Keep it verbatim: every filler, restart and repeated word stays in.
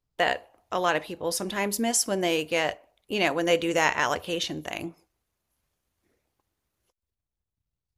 that a lot of people sometimes miss when they get, you know, when they do that allocation thing.